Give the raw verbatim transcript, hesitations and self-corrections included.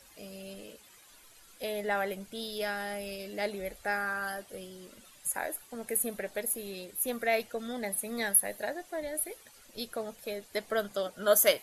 eh, eh, la valentía, eh, la libertad, eh, ¿sabes? Como que siempre persigue, siempre hay como una enseñanza detrás, se podría decir, y como que de pronto, no sé,